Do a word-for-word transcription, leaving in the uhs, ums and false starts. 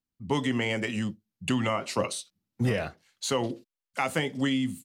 boogeyman that you do not trust. Yeah. So I think we've